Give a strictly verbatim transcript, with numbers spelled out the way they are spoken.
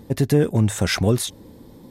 und verschmolz